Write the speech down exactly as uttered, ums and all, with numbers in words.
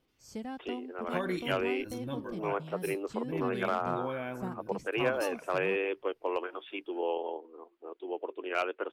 Sí, la verdad que Cádiz no está teniendo fortuna de cara a portería. Esta vez, pues por lo menos sí tuvo no, no tuvo oportunidades, pero